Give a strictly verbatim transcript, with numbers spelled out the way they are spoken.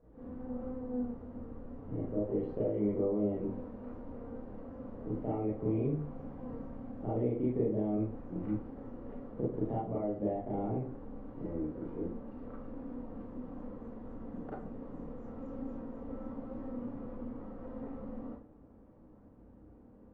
But they're starting to go in. We found the queen. I think you could um, mm-hmm. put the top bars back on. Yeah, for sure.